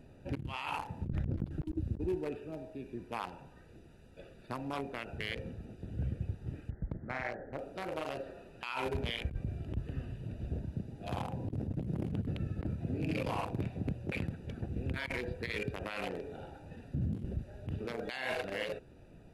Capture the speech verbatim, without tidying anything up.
कृपा, गुरु वैष्णव की कृपा संभल करके मैं सत्तर वर्ष आयु में यूनाइटेड स्टेट्स अमेरिका उधर गए थे।